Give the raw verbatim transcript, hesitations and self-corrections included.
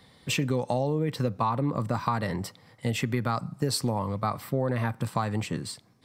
It should go all the way to the bottom of the hot end, and it should be about this long, about four and a half to five inches.